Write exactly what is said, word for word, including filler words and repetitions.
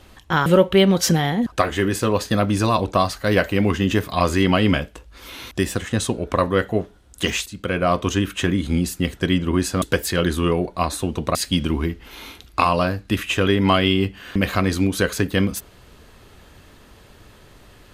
A v Evropě moc ne. Takže by se vlastně nabízela otázka, jak je možné, že v Asii mají med. Ty sršně jsou opravdu jako těžcí predátoři včelích hnízd, některé druhy se specializují a jsou to pražský druhy, ale ty včely mají mechanismus, jak se těm